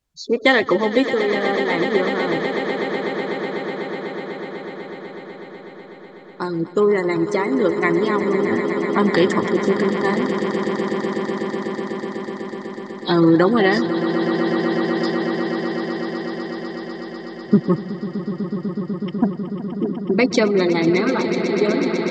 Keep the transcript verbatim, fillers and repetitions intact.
Chứ chắc là cũng không biết tôi ờ, làm cái gì đâu ha. Ờ, tôi là làm trái ngược ngành với ông luôn á. Ông kỹ thuật thì tôi kinh tế. Ừ, đúng rồi đó. Bác Trâm là làm nếu lại thế giới.